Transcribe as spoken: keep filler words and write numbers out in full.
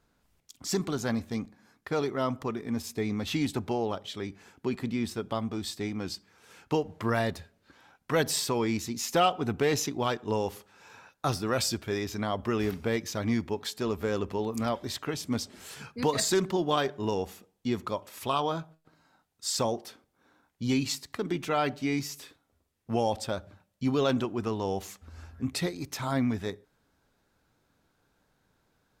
Simple as anything. Curl it round, put it in a steamer. She used a ball, actually, but you could use the bamboo steamers. But bread. Bread's so easy. Start with a basic white loaf, as the recipes are now Brilliant Bakes, our new book, still available and out this Christmas. But a simple white loaf, you've got flour, salt, yeast, can be dried yeast, water. You will end up with a loaf. And take your time with it.